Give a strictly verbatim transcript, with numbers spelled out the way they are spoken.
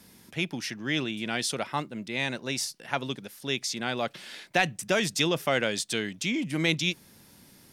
People should really, you know, sort of hunt them down, at least have a look at the flicks, you know, like that, those Dilla photos, dude. Do you, I mean, do you...